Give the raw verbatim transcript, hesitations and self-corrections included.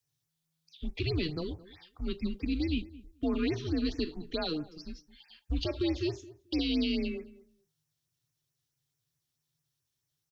un crimen, ¿no? Cometió un crimen y por eso debe ser juzgado. Entonces, muchas veces eh,